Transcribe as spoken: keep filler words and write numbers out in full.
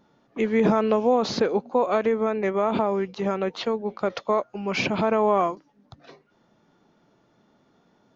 ibihano bose uko ari bane bahawe igihano cyo gukatwa umushahara wabo